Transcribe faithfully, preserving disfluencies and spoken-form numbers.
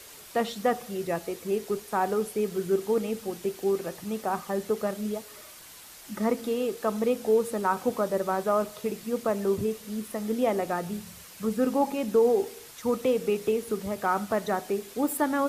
तशद्दुद किए जाते थे। कुछ सालों से बुजुर्गों ने पोते को रखने का हल तो कर लिया। घर के कमरे को सलाखों का दरवाज़ा और खिड़कियों पर लोहे की संगलियां लगा दी। बुजुर्गों के दो छोटे बेटे सुबह काम पर जाते। उस समय